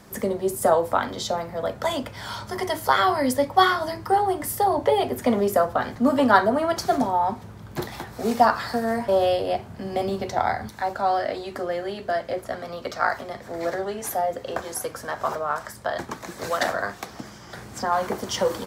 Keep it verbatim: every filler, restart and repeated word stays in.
It's gonna be so fun just showing her like, Blake, look at the flowers, like wow, they're growing so big. It's gonna be so fun. Moving on, then we went to the mall. We got her a mini guitar. I call it a ukulele, but it's a mini guitar, and it literally says ages six and up on the box, but whatever. It's not like it's a choking